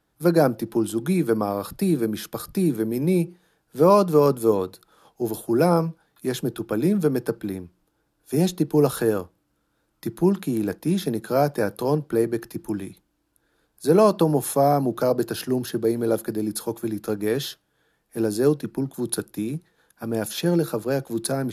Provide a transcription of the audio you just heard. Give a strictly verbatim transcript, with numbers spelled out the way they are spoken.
וגם טיפול זוגי ומערכתי ומשפחתי ומיני ועוד ועוד ועוד, ובכולם יש מטופלים ומטפלים. ויש טיפול אחר, טיפול קהילתי שנקרא תיאטרון פלייבק טיפולי. זה לא אותו מופע מוכר בתשלום שבאים אליו כדי לצחוק ולהתרגש, אלא זהו טיפול קבוצתי המאפשר לחברי הקבוצה